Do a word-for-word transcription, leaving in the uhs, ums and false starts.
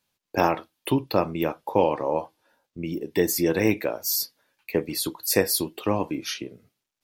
Per tuta mia koro mi deziregas, ke vi sukcesu trovi ŝin.